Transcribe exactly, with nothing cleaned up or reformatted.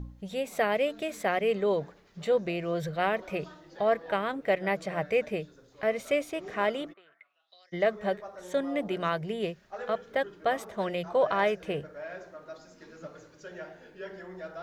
ये सारे के सारे लोग, जो बेरोज़गार थे, और काम करना चाहते थे, अरसे से खाली पेट, और लगभग सुन्न दिमाग लिए, अब तक पस्त होने को आए थे।